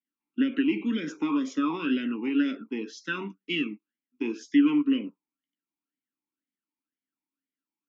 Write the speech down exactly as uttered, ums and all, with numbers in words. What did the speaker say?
La película está basada en la novela The Stand-In de Steven Blum.